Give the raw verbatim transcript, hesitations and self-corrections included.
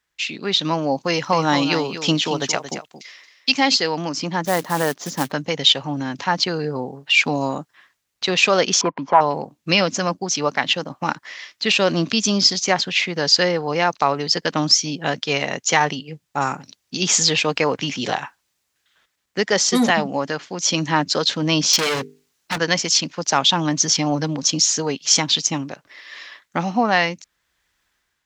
去，为什么我会后来又停住我的脚步？一开始我母亲她在她的资产分配的时候呢，她就有说就说了一些比较没有这么顾及我感受的话，就说你毕竟是嫁出去的，所以我要保留这个东西呃给家里啊、意思是说给我弟弟啦。这个是在嗯我的父亲他做出那些他的那些情妇找上门之前，我的母亲思维一向是这样的。然后后来